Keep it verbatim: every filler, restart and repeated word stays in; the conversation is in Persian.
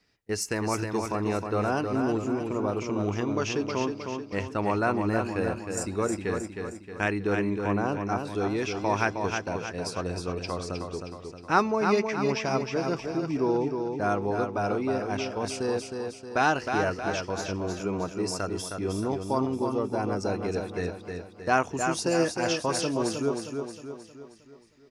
استعمال دخانیات دارن، این موضوع میتونه براشون مهم باشه، چون احتمالاً نرخ سیگاری که خریداری میکنن افزایش خواهد داشت در سال هزار و چهارصد و دو. اما یک مشوق خوبی رو در واقع برای اشخاص برخی از اشخاص موضوع ماده صد و سی و نه قانونگذار در نظر گرفته، در خصوص اشخاص موضوع